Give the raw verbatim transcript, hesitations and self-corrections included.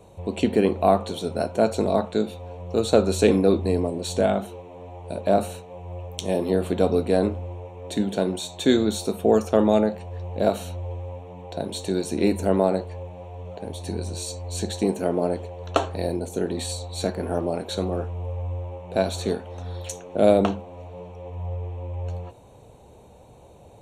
we'll keep getting octaves of that. That's an octave. Those have the same note name on the staff, uh, F. And here if we double again, two times two is the fourth harmonic, F times two is the eighth harmonic, times two is the sixteenth harmonic, and the thirty-second harmonic somewhere past here. Um,